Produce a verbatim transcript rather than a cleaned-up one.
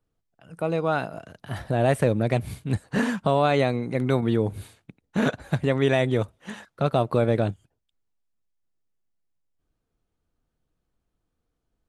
ก็เรียกว่ารายได้เสริมแล้วกันเพราะว่ายังยังหนุ่มอยู่ยังมีแรงอยู่ก็กอบโกยไปก่อน